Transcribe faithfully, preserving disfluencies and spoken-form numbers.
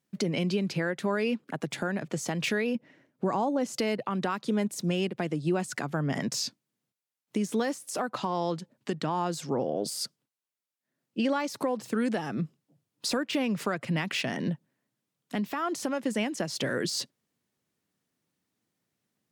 in Indian Territory at the turn of the century were all listed on documents made by the U S government. These lists are called the Dawes Rolls. Eli scrolled through them, searching for a connection, and found some of his ancestors.